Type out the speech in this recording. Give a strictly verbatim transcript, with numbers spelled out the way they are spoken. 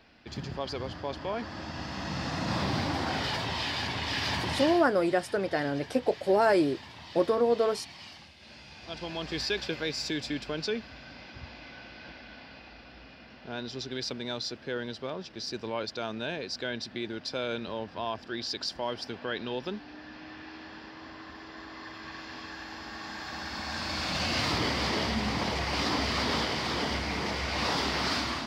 two two five zero pass by。昭和のイラストみたいなので結構怖い、おどろおどろしい。That's one one two six with base two two twenty. And there's also going to be something else appearing as well. As you can see the lights down there. It's going to be the return of R three sixty-five to the Great Northern.